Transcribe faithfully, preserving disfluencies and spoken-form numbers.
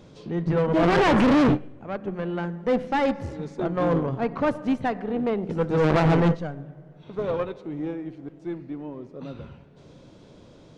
They don't agree. They fight. I cause disagreement. So I wanted to hear if the same demon was another.